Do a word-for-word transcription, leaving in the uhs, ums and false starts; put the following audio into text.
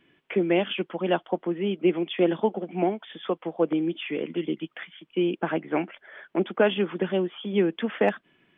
que maire, je pourrais leur proposer d'éventuels regroupements, que ce soit pour des mutuelles, de l'électricité par exemple. En tout cas, je voudrais aussi euh, tout faire